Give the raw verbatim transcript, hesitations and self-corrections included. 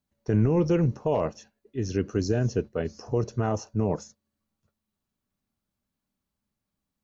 The northern part is represented by Portsmouth North.